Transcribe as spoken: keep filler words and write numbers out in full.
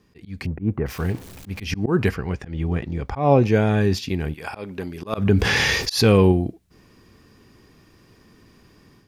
that you can be different because you were different with him. You went and you apologized, you know, you hugged him, you loved him. So